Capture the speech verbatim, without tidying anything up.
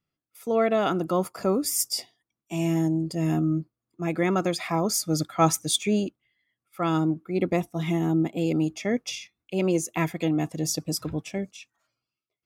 Florida on the Gulf Coast. And um, my grandmother's house was across the street from Greater Bethlehem A M E Church. A M E is African Methodist Episcopal Church.